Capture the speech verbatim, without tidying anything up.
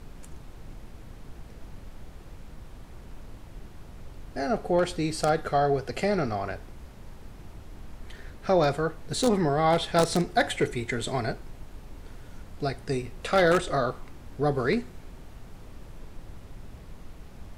And of course the sidecar with the cannon on it. However, the Silver Mirage has some extra features on it, like the tires are rubbery,